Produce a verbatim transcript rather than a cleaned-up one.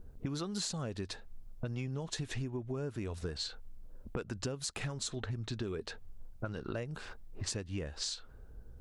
He was undecided, and knew not if he were worthy of this, but the doves counselled him to do it, and at length he said yes.